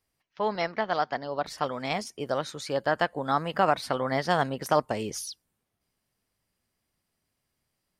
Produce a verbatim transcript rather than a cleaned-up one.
Fou membre de l'Ateneu Barcelonès i de la Societat Econòmica Barcelonesa d'Amics del País.